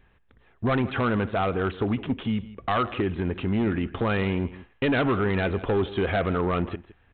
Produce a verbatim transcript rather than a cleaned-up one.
running tournaments out of there so we can keep our kids in the community playing in Evergreen as opposed to having to run to